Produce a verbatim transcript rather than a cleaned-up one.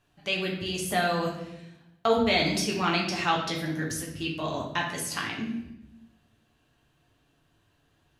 they would be so open to wanting to help different groups of people at this time.